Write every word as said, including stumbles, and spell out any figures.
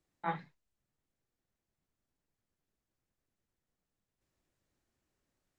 อ่ะ